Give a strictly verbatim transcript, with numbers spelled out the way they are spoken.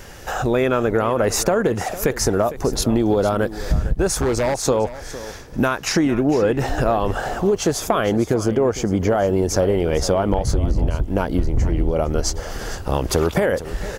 laying on the ground. I started fixing it up, putting some new wood on it. This was also not treated wood, um, which is fine because the door should be dry on the inside anyway, so I'm also using not, not using treated wood on this um, to repair it.